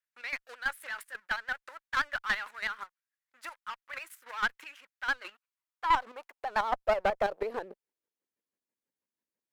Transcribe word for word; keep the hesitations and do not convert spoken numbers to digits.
ਮੈਂ ਉਨ੍ਹਾਂ ਸਿਆਸਤਦਾਨਾਂ ਤੋਂ ਤੰਗ ਆਇਆ ਹੋਇਆ ਹਾਂ ਜੋ ਆਪਣੇ ਸੁਆਰਥੀ ਹਿੱਤਾਂ ਲਈ ਧਾਰਮਿਕ ਤਣਾਅ ਪੈਦਾ ਕਰਦੇ ਹਨ।